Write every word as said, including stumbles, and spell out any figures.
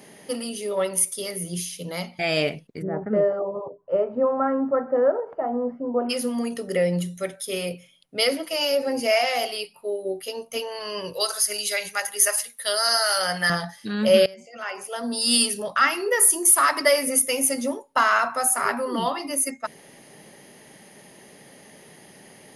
religiões que existe, né? É, exatamente. Então, é de uma importância e um simbolismo muito grande, porque mesmo quem é evangélico, quem tem outras religiões de matriz africana, uhum. é, sei lá, islamismo, ainda assim sabe da existência de um papa, sabe o nome desse papa.